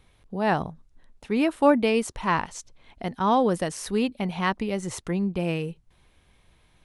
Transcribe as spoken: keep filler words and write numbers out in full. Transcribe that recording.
Well, three or four days passed, and all was as sweet and happy as a spring day.